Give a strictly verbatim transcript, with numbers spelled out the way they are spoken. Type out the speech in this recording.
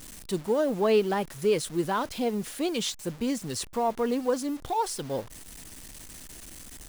To go away like this without having finished the business properly was impossible.